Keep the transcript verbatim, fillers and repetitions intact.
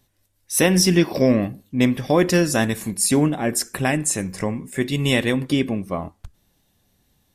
Saint-Sulpice nimmt heute seine Funktion als Kleinzentrum für die nähere Umgebung wahr.